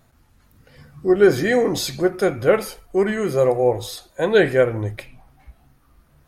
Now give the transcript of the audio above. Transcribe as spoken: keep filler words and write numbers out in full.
Ula d yiwen seg at taddart ur yuder ɣur-s anagar nekk.